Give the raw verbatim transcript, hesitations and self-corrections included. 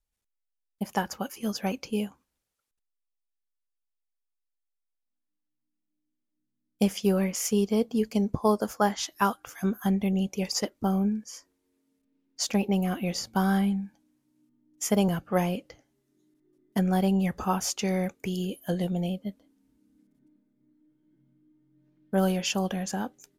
if that's what feels right to you. If you are seated, you can pull the flesh out from underneath your sit bones, straightening out your spine, sitting upright, and letting your posture be illuminated. Roll your shoulders up